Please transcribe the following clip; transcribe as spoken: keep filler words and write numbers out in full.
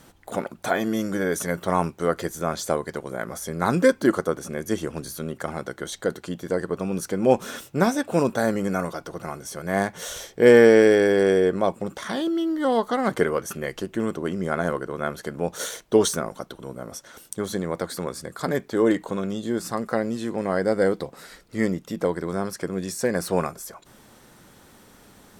このタイミングでですね、トランプが決断したわけでございます。なんでという方はですね、ぜひ本日の日刊フライデーだけをしっかりと聞いていただければと思うんですけども、なぜこのタイミングなのかってことなんですよね。えー、まあこのタイミングがわからなければですね、結局のところ意味がないわけでございますけども、どうしてなのかってことでございます。要するに私どもですね、かねてよりこのにじゅうさんからにじゅうごの間だよというふうに言っていたわけでございますけども、実際にはそうなんですよ。